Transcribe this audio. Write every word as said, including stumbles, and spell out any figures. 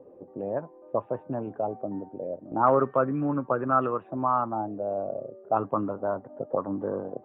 Player, professional கால்பந்து player. நான் ஒரு பதிமூணு பதினாலு வருஷமா நான் இந்த கால்பந்து ஆட்டத்தை தொடர்ந்து